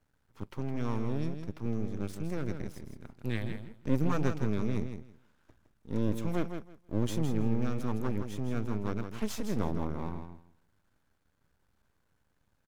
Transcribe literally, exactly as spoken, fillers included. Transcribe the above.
부통령의 대통령직을 승계하게 되었습니다. 네. 이승만 대통령이 이 천구백오십육 년 선거, 육십 년 선거는 팔십이 넘어요.